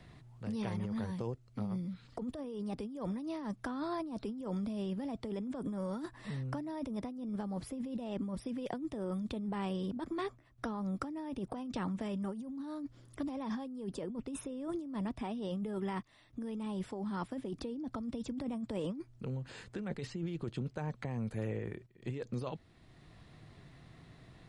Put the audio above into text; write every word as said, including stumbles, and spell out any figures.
Đấy, dạ, càng nhiều càng rồi. Tốt. Đó. Ừ. Cũng tùy nhà tuyển dụng đó nha. Có nhà tuyển dụng thì với lại tùy lĩnh vực nữa. Ừ. Có nơi thì người ta nhìn vào một xê vê đẹp, một xê vê ấn tượng, trình bày bắt mắt. Còn có nơi thì quan trọng về nội dung hơn. Có thể là hơi nhiều chữ một tí xíu, nhưng mà nó thể hiện được là người này phù hợp với vị trí mà công ty chúng tôi đang tuyển. Đúng không? Tức là cái xê vê của chúng ta càng thể hiện rõ